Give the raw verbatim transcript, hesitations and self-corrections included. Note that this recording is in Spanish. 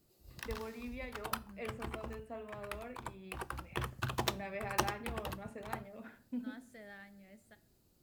de Bolivia, yo el sazón de El Salvador y una vez al año no hace daño. No hace daño, exacto.